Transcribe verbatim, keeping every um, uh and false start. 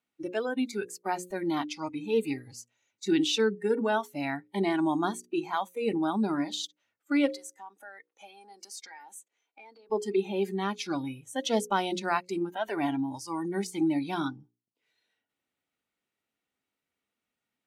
the ability to express their natural behaviors. To ensure good welfare, an animal must be healthy and well-nourished, free of discomfort, pain, and distress, and able to behave naturally, such as by interacting with other animals or nursing their young.